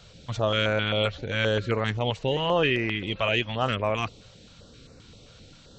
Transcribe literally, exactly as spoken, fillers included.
Vamos a ver eh, si organizamos todo y, y para ir con ganas, la verdad.